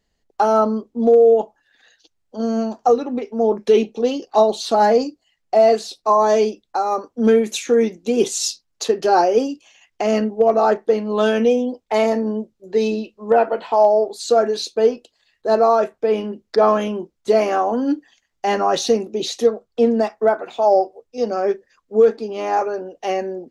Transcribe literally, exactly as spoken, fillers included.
um, more, um, a little bit more deeply, I'll say, as I um, move through this today and what I've been learning and the rabbit hole, so to speak, that I've been going down, and I seem to be still in that rabbit hole, you know, working out and, and